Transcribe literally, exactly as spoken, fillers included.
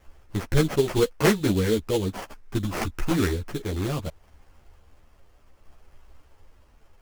His pencils were everywhere acknowledged to be superior to any other.